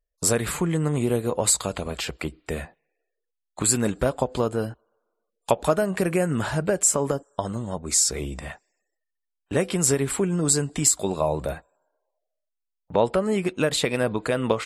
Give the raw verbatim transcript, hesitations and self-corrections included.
Зарифуллинның йөрәге аска таба төшеп китте. Күзен элпә каплады. Капкадан кергән мәхәббәт солдат аның абыйсы иде. Ләкин Зарифуллин үзен тиз кулга алды. Балтаны егетләрчә генә бүкән баш